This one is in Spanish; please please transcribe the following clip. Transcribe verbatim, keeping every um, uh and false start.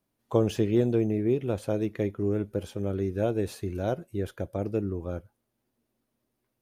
consiguiendo inhibir la sádica y cruel personalidad de Sylar y escapar del lugar.